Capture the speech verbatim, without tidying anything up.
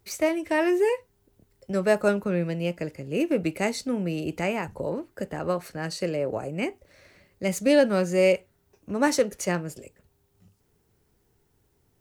שתי נקרא לזה, נובע קודם כל ממניע כלכלי, וביקשנו מאיתי יעקב, כתב האופנה של וויינט, להסביר לנו על זה ממש על קצה המזלג.